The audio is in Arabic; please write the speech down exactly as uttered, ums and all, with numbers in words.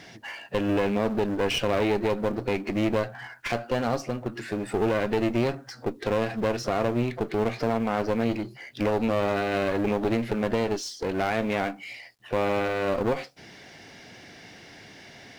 المواد الشرعيه ديت برضو كانت جديده. حتى انا اصلا كنت في في اولى اعدادي ديت كنت رايح درس عربي، كنت بروح طبعا مع زمايلي اللي هم اللي موجودين في المدارس العام يعني. فروحت